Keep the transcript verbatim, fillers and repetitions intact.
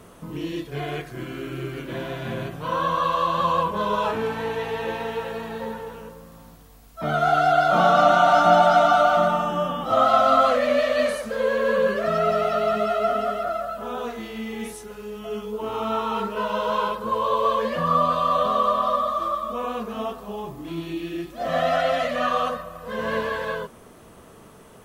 밑에 그네 가마에